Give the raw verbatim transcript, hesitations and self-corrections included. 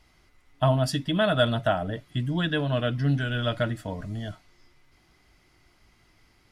A una settimana dal Natale, i due devono raggiungere la California.